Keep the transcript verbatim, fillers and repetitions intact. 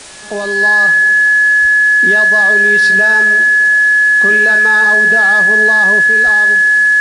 والله يضع الإسلام كلما أودعه الله في الأرض